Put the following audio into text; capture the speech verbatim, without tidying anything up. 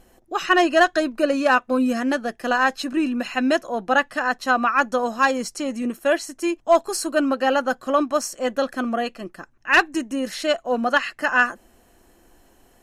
waxaana igala qayb galaya aqoon-yahanada kala ah Jibriil Maxamed oo baraka ah jaamacadda Ohio State University oo ku sugan magaalada Columbus ee dalkan Mareykanka, Cabdi Diirshe oo madax ka ah